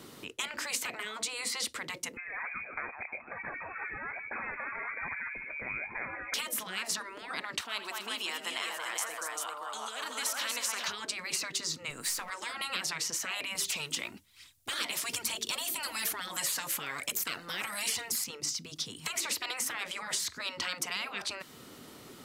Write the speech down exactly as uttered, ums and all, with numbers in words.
The increased technology usage predicted. Kids' lives are more intertwined with media than ever as they grow up. A lot of this kind of psychology research is new, so we're learning as our society is changing. But if we can take anything away from all this so far, it's that moderation seems to be key. Thanks for spending some of your screen time today watching